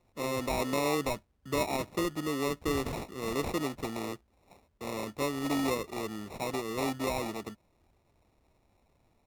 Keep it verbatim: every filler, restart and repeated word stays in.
and I know that there are Filipino workers uh, listening to me, uh, probably uh, in Saudi Arabia, United